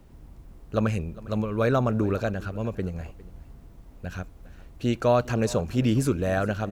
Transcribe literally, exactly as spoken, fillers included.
เรามาเห็นเราไว้เรามาดูแล้วกันนะครับว่ามันเป็นยังไงนะครับพี่ก็ทำในส่วนพี่ดีที่สุดแล้วนะครับ